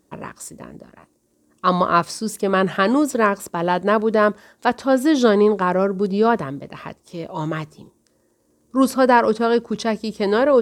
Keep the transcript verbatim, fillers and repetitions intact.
رقصیدن دارد. اما افسوس که من هنوز رقص بلد نبودم و تازه ژانین قرار بود یادم بدهد که آمدیم. روزها در اتاق کوچکی کنار